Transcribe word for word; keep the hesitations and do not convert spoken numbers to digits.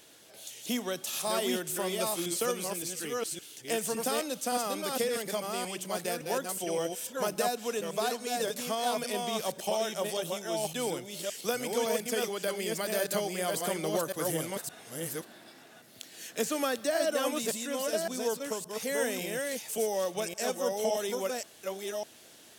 He retired from the food service industry. And from time to time, the catering company in which my dad worked for, my dad would invite me to come and be a part of what he was doing. Let me go ahead and tell you what that means. My dad told me I was coming to work with him. And so my dad on these trips, as we were preparing for whatever party, whatever